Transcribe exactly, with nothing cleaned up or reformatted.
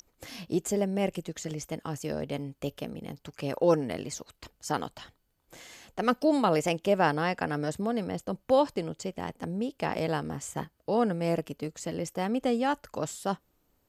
Itselle merkityksellisten asioiden tekeminen tukee onnellisuutta, sanotaan. Tämän kummallisen kevään aikana myös moni meistä on pohtinut sitä, että mikä elämässä on merkityksellistä ja miten jatkossa